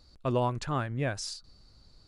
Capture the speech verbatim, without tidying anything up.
A long time, yes.